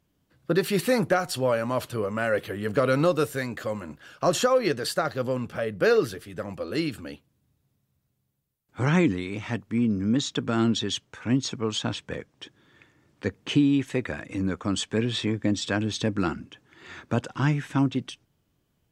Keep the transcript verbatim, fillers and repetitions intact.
But if you think that's why I'm off to America, you've got another thing coming. I'll show you the stack of unpaid bills if you don't believe me. Riley had been Mister Barnes's principal suspect, the key figure in the conspiracy against Alistair Blunt. But I found it